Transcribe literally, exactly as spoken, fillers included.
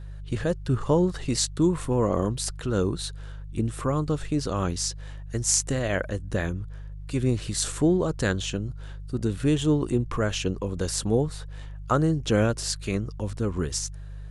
He had to hold his two forearms close in front of his eyes and stare at them, giving his full attention to the visual impression of the smooth, uninjured skin of the wrist.